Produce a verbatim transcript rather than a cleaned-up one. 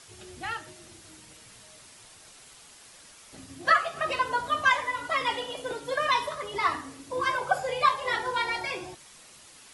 Jam! Bakit pakiramdam ko para na lang tayo naging sunod-sunuran sa kanila? Kung anong gusto nila, ginagawa natin.